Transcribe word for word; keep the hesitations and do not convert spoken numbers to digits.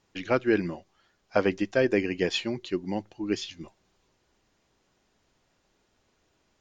graduellement, avec des tailles d'agrégation qui augmentent progressivement.